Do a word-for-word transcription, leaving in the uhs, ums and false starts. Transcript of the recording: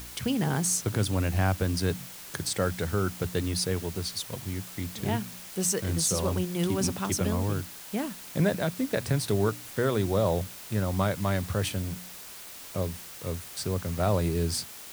between us. Because when it happens, it could start to hurt, but then you say, well, this is what we agreed to. Yeah, this, is, this so is what we knew keep, was a possibility. Keeping our word. Yeah. And that I think that tends to work fairly well. You know, my, my impression of, of Silicon Valley is